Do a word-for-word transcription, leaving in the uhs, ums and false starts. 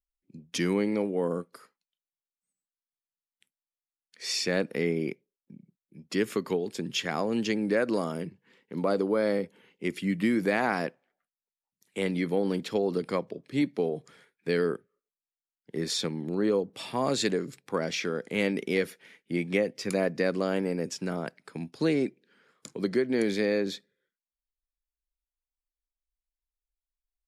doing the work, set a difficult and challenging deadline. And by the way, if you do that and you've only told a couple people, there is some real positive pressure. And if you get to that deadline and it's not complete, well, the good news is